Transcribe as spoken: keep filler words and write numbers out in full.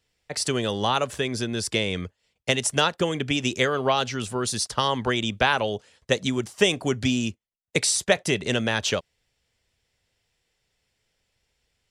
doing a lot of things in this game, and it's not going to be the Aaron Rodgers versus Tom Brady battle that you would think would be expected in a matchup.